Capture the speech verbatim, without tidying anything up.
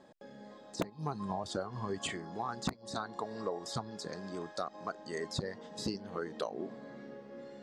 請問我想去荃灣青山公路深井要搭乜嘢車先去到